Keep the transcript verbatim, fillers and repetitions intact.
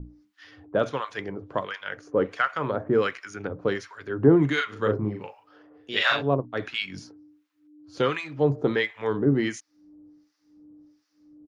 That's what I'm thinking is probably next. Like, Capcom, I feel like, is in that place where they're doing good with Resident Evil. Yeah. They have a lot of I Ps. Sony wants to make more movies.